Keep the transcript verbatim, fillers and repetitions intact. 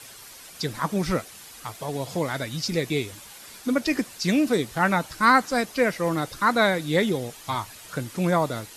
警察故事啊，包括后来的一系列电影。那么这个警匪片呢，它在这时候呢，它的也有啊很重要的